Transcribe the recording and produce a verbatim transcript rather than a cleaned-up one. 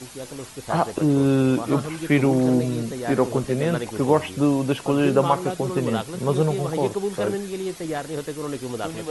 Ah, uh, eu prefiro, prefiro o Continente, porque eu gosto de, das coisas da marca Continente, mas eu não concordo.